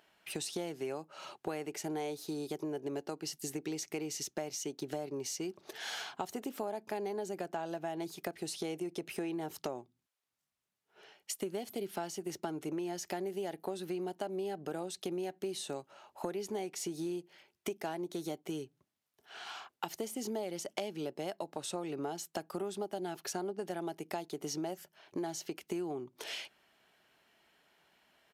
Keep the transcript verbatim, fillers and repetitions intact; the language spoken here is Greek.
Ποιο σχέδιο που έδειξε να έχει για την αντιμετώπιση της διπλής κρίσης πέρσι η κυβέρνηση, αυτή τη φορά κανένας δεν κατάλαβε αν έχει κάποιο σχέδιο και ποιο είναι αυτό. Στη δεύτερη φάση της πανδημίας κάνει διαρκώς βήματα μία μπρος και μία πίσω, χωρίς να εξηγεί τι κάνει και γιατί. Αυτές τις μέρες έβλεπε, όπως όλοι μας, τα κρούσματα να αυξάνονται δραματικά και τις ΜΕΘ να ασφικτιούν.